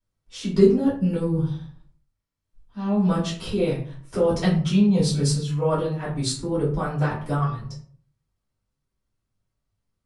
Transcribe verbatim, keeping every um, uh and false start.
She did not know how much care, thought, and genius Missus Rawdon had bestowed upon that garment.